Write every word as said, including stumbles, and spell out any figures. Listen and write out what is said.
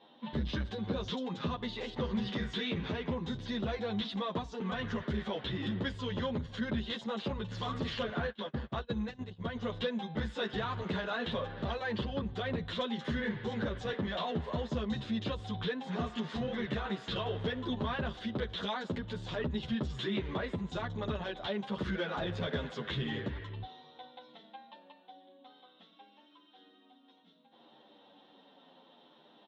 Shift in Person hab ich echt noch nicht gesehen. Highground nützt dir leider nicht mal was in Minecraft PvP. Du bist so jung, für dich ist man schon mit zwanzig steil alt, Mann. Alle nennen dich Minecraft, denn du bist seit Jahren kein Alpha. Allein schon deine Quali für den Bunker zeigt mir auf. Außer mit Features zu glänzen hast du Vogel gar nichts drauf. Wenn du mal nach Feedback fragst, gibt es halt nicht viel zu sehen. Meistens sagt man dann halt einfach für dein Alter ganz okay.